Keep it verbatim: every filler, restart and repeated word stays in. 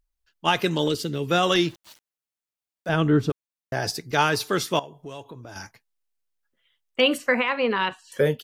Mike and Melissa Novelli, founders of Fantastic Guys. First of all, welcome back. Thanks for having us. Thank